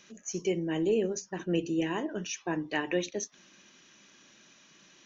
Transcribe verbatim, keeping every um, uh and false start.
Sie zieht den Malleus nach medial und spannt dadurch das